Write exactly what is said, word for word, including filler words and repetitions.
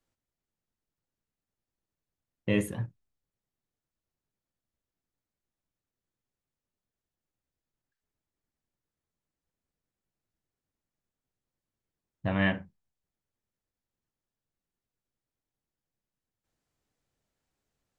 اسأل. تمام.